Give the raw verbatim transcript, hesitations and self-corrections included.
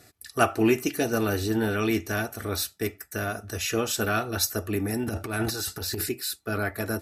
La política de la Generalitat respecte d'això serà l'establiment de plans específics per a cada